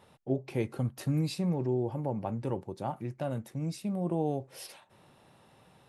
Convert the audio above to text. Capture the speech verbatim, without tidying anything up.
오케이. 그럼 등심으로 한번 만들어 보자. 일단은 등심으로